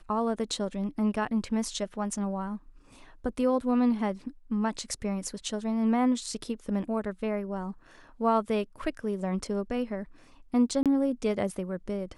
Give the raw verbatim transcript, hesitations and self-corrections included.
all other children and got into mischief once in a while. But the old woman had much experience with children and managed to keep them in order very well, while they quickly learned to obey her, and generally did as they were bid.